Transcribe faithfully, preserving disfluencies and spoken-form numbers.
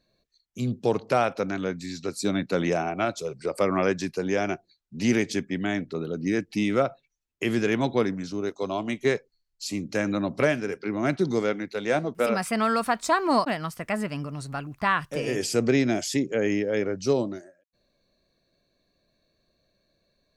importata nella legislazione italiana, cioè bisogna fare una legge italiana di recepimento della direttiva, e vedremo quali misure economiche si intendono prendere. Per il momento il governo italiano... Per... Sì, ma se non lo facciamo le nostre case vengono svalutate. Eh, Sabrina, sì, hai, hai ragione.